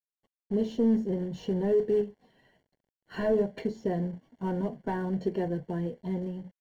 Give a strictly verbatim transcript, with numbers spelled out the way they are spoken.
Missions in Shinobi Hyakusen are not bound together by any